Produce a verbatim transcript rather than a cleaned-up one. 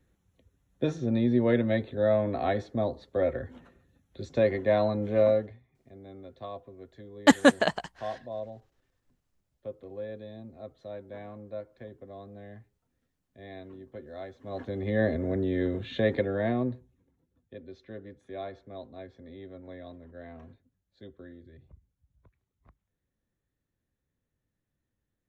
This is an easy way to make your own ice melt spreader. Just take a gallon jug and then the top of a two liter pop bottle. Put the lid in, upside down, duct tape it on there. And you put your ice melt in here, and when you shake it around, it distributes the ice melt nice and evenly on the ground. Super easy.